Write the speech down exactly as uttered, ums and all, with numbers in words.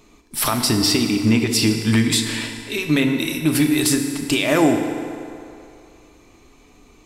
fremtiden set i et negativt lys. Men altså, det er jo